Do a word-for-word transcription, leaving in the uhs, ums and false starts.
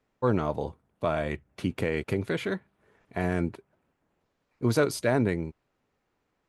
horror novel by T K Kingfisher, and it was outstanding